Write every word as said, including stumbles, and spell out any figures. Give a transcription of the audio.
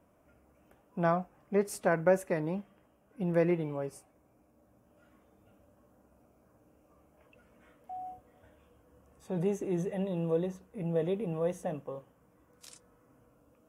Now let's start by scanning invalid invoice. So this is an invoice, invalid invoice sample.